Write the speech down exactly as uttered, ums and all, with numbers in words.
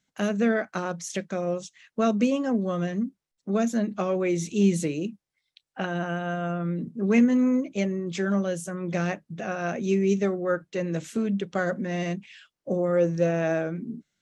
other obstacles. Well, being a woman wasn't always easy. Um, women in journalism got, uh, you either worked in the food department or the